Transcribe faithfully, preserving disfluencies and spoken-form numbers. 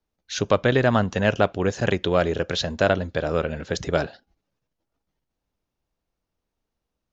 Su papel era mantener la pureza ritual y representar al emperador en el festival.